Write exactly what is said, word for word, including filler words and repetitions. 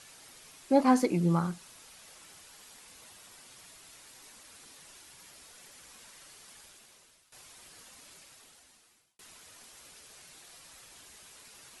那它是鱼吗？